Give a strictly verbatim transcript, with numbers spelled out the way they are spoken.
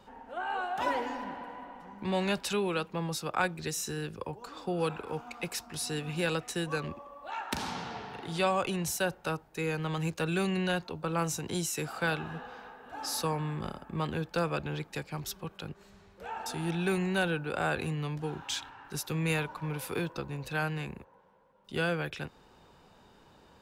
Många tror att man måste vara aggressiv och hård och explosiv hela tiden. Jag har insett att det är när man hittar lugnet och balansen i sig själv som man utövar den riktiga kampsporten. Så ju lugnare du är inombords, desto mer kommer du få ut av din träning. Jag är verkligen